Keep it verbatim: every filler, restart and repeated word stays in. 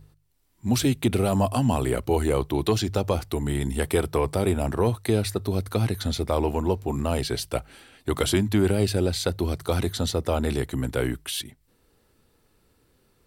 Musiikkidraama Amalia pohjautuu tositapahtumiin ja kertoo tarinan rohkeasta tuhatkahdeksansataaluvun lopun naisesta, joka syntyi Räisälässä tuhatkahdeksansataaneljäkymmentäyksi.